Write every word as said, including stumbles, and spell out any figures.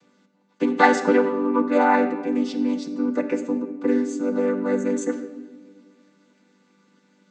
Tentar escolher um lugar, independentemente do, da questão do preço, né? Mas aí você